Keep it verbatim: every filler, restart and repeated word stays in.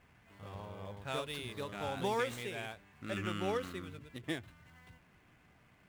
Oh, Pouty. Bill Coleman Morrissey. Gave me that. Mm-hmm. Editor Morrissey was a... Yeah.